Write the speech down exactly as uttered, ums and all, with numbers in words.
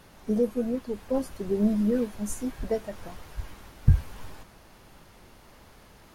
Il évoluait au poste de milieu offensif ou d'attaquant.